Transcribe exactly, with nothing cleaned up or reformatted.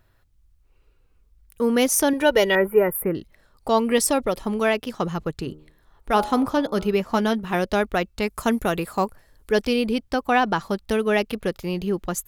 উমেশ চন্দ্ৰ বেনাৰ্জী আছিল কংগ্ৰেছৰ প্ৰথমগৰাকী সভাপতি, প্ৰথমখন অধিৱেশনত ভাৰতৰ প্ৰত্যেকখন প্ৰদেশক প্ৰতিনিধিত্ব কৰা বাসত্তৰ গৰাকী প্ৰতিনিধি উপস্থিত